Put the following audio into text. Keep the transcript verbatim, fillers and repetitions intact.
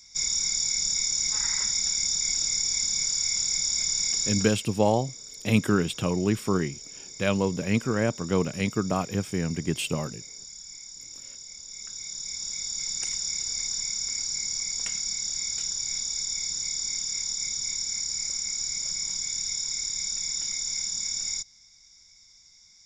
And best of all, Anchor is totally free. Download the Anchor app or go to anchor dot f m to get started.